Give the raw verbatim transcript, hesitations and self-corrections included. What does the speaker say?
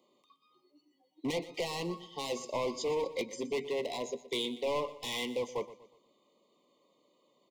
McCann has also exhibited as a painter and a photographer.